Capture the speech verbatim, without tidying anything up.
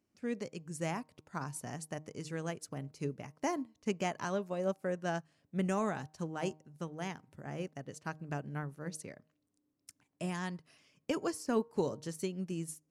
through the exact process that the Israelites went to back then to get olive oil for the menorah, to light the lamp, right? That it's talking about in our verse here. And it was so cool just seeing these